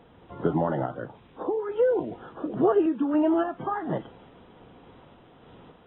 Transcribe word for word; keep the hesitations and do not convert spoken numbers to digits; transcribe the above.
Good morning, Arthur. Who are you? What are you doing in my apartment?